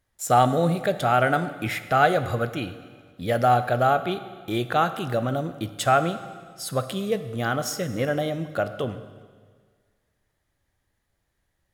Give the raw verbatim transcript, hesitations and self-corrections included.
सामूहिकचारणम् इष्टाय भवति यदा कदापि एकाकि गमनम् इच्छामि स्वकीयज्ञानस्य निर्णयं कर्तुम्